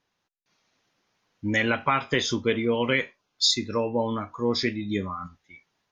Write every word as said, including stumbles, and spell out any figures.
Nella parte superiore si trova una croce di diamanti.